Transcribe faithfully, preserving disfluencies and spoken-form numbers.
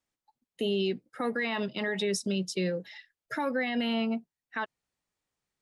the program introduced me to programming,